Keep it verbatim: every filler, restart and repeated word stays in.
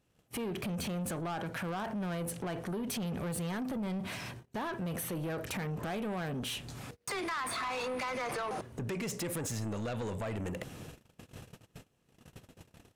food contains a lot of carotenoids like lutein or zeaxanthin. That makes the yolk turn bright orange. The biggest difference is in the level of vitamin A.